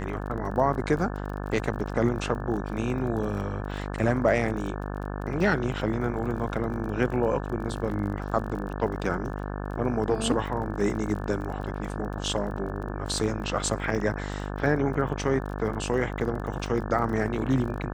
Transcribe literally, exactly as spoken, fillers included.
يعني واحنا مع بعض كده، هي كانت بتكلم شاب واتنين وكلام بقى يعني يعني خلينا نقول ان هو كلام غير لائق بالنسبة لحد مرتبط يعني. وانا الموضوع إمم. بصراحة مضايقني جدا وحاططني في موقف صعب ونفسيا مش احسن حاجة. فيعني ممكن اخد شوية نصايح كده، ممكن اخد شوية دعم يعني. قولي لي ممكن